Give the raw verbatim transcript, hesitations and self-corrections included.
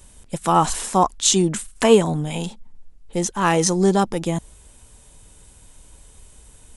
If I thought you'd fail me." His eyes lit up again.